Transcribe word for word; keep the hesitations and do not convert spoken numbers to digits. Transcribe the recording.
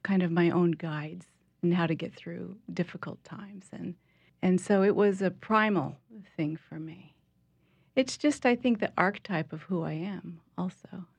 kind of my own guides in how to get through difficult times. And and so it was a primal thing for me. It's just, I think, the archetype of who I am also.